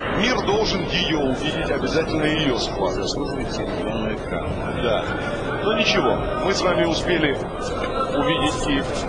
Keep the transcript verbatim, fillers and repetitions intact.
Мир должен ее увидеть, обязательно ее схватить. Заслуживает телевизионного экрана. Да. Но ничего, мы с вами успели увидеть и